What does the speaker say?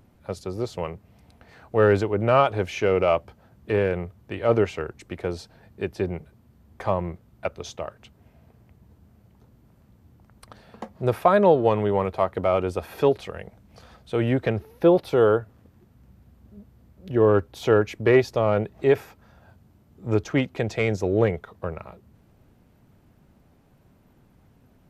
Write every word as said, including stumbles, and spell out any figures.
as does this one, whereas it would not have showed up in the other search because it didn't come at the start. And the final one we want to talk about is a filtering. So you can filter your search based on if the tweet contains a link or not.